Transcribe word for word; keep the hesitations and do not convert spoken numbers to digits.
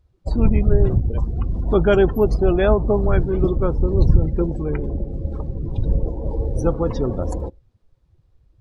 Măsurile pe care pot să le iau, tocmai pentru ca să nu se întâmple zăpăcel de asta.